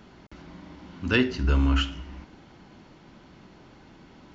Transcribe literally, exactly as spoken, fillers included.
дайте домашний